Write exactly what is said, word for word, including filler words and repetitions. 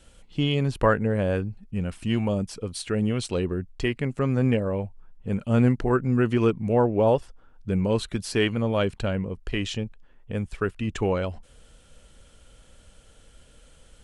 He and his partner had, in a few months of strenuous labor, taken from the narrow and unimportant rivulet more wealth than most could save in a lifetime of patient and thrifty toil.